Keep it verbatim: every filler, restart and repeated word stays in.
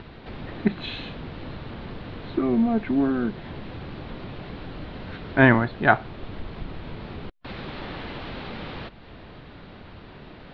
It's so much work. Anyways, yeah.